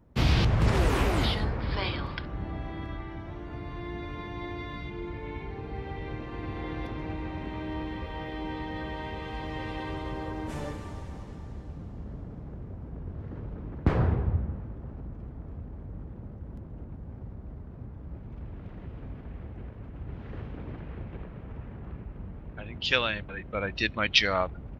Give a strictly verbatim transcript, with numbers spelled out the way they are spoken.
Mission failed. I didn't kill anybody, but I did my job.